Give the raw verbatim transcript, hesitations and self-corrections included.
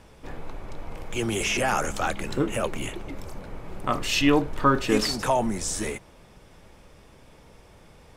Give me a shout if I can Oop. help you. Oh, shield purchased. You can call me Zed.